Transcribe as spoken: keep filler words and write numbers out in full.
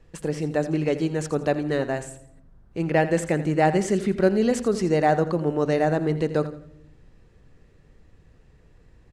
trescientas mil gallinas contaminadas. En grandes cantidades, el fipronil es considerado como moderadamente tóxico.